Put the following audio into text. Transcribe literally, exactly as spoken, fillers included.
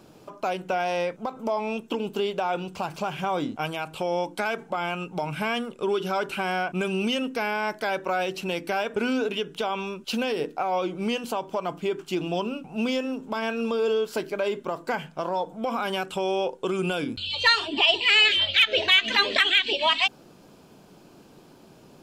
តែងតែបាត់បង់ទ្រង់ទ្រីដើមខ្លះៗហើយអាជ្ញាធរកែបបានបង្ហាញរួចហើយថានឹងមានការកែប្រែឆ្នេរកែបឬរៀបចំឆ្នេរឲ្យមានសោភ័ណភាពជាងមុនមានបានមើលសេចក្តីប្រកាសរបស់អាជ្ញាធរឬនៅចង់និយាយថាអភិបាលក្រុងចង់អភិវឌ្ឍ